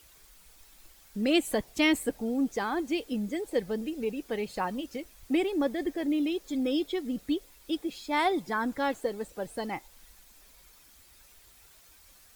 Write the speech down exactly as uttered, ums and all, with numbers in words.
में सच्चैं सकून च आं जे इंजन सरबंधी मेरी परेशानी च मेरी मदद करने लेई चेन्नई च वीपी इक शैल जानकार सर्विस पर्सन ऐ।